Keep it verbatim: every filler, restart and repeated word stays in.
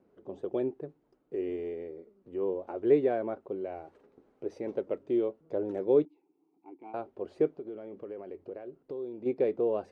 consecuente. Eh, yo hablé ya además con la presidenta del partido, Carolina Goy. Acá, por cierto, que no hay un problema electoral. Todo indica y todo hace